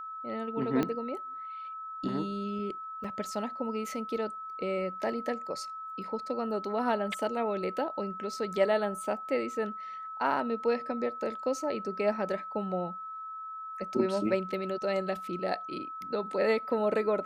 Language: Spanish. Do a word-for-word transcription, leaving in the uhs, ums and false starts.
en algún local de comida, uh-huh. y las personas como que dicen quiero eh, tal y tal cosa. Y justo cuando tú vas a lanzar la boleta, o incluso ya la lanzaste, dicen, ah, ¿me puedes cambiar tal cosa? Y tú quedas atrás como, estuvimos Upsi. veinte minutos en la fila y no puedes como recordar